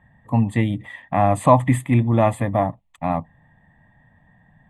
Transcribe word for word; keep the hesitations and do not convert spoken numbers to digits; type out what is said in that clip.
যেই সফট স্কিলগুলো আছে বা